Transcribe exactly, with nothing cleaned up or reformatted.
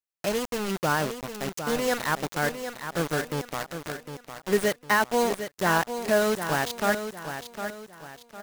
anything you buy with Titanium Apple Card or virtual card. Visit apple dot co slash card slash card slash card.